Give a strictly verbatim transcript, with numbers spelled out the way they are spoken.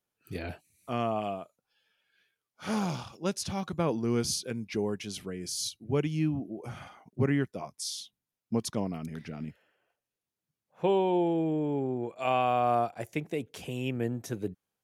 Yeah. Uh, let's talk about Lewis and George's race. What do you, what are your thoughts? What's going on here, Johnny? Oh, uh, I think they came into the